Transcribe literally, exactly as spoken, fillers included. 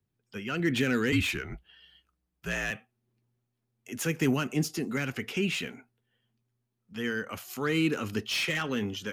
the younger generation that it's like they want instant gratification. They're afraid of the challenge that